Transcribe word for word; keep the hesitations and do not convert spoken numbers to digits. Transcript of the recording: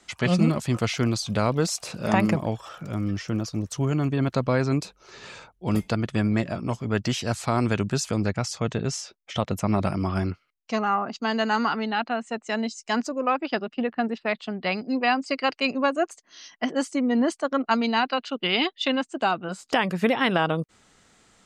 sprechen. Mhm. Auf jeden Fall schön, dass du da bist. Danke. Ähm, auch ähm, schön, dass unsere Zuhörer wieder mit dabei sind. Und damit wir mehr noch über dich erfahren, wer du bist, wer unser Gast heute ist, startet Sandra da einmal rein. Genau, ich meine, der Name Aminata ist jetzt ja nicht ganz so geläufig, also viele können sich vielleicht schon denken, wer uns hier gerade gegenüber sitzt. Es ist die Ministerin Aminata Touré. Schön, dass du da bist. Danke für die Einladung.